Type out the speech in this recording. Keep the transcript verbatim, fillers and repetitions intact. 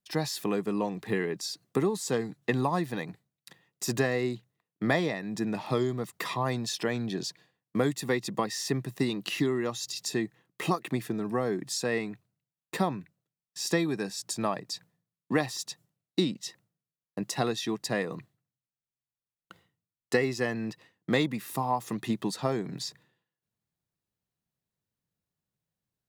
stressful over long periods, but also enlivening. Today may end in the home of kind strangers, motivated by sympathy and curiosity to pluck me from the road, saying, "Come, stay with us tonight, rest, eat, and tell us your tale." Day's end may be far from people's homes,